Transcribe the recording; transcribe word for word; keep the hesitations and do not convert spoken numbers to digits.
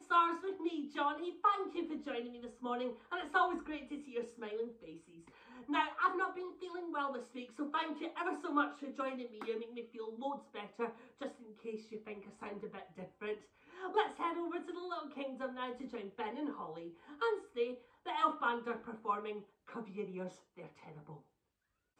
Stars with me, Johnny. Thank you for joining me this morning, and it's always great to see your smiling faces. Now, I've not been feeling well this week, so thank you ever so much for joining me. You make me feel loads better, just in case you think I sound a bit different. Let's head over to the Little Kingdom now to join Ben and Holly and say the elf band are performing Cover Your Ears, They're Terrible.